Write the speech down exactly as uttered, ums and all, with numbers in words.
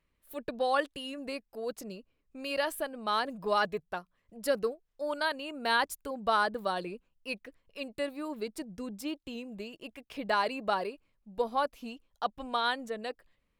football team ਦੇ coach ਨੇ ਮੇਰਾ ਸਨਮਾਨ ਗੁਆ ਦਿੱਤਾ ਜਦੋਂ ਉਨ੍ਹਾਂ ਨੇ ਮੈਚ ਤੋਂ ਬਾਅਦ ਵਾਲੇ ਇੱਕ ਇੰਟਰਵਿਊ ਵਿੱਚ ਦੂਜੀ ਟੀਮ ਦੇ ਇੱਕ ਖਿਡਾਰੀ ਬਾਰੇ ਬਹੁਤ ਹੀ ਅਪਮਾਨਜਨਕ